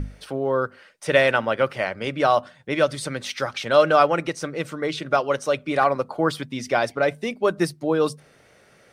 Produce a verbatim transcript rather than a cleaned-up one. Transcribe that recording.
for today, and I'm like, okay, maybe I'll maybe I'll do some instruction. Oh no, I want to get some information about what it's like being out on the course with these guys. But I think what this boils